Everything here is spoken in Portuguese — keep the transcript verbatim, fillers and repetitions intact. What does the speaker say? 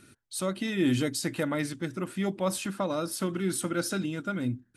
Só que, já que você quer mais hipertrofia, eu posso te falar sobre, sobre essa linha também.